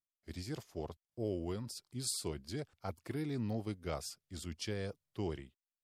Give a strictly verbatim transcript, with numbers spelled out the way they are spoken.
Резерфорд, Оуэнс и Содди открыли новый газ, изучая торий.